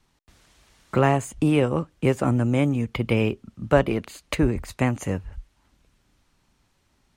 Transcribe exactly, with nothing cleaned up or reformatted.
Glass eel is on the menu today, but it's too expensive.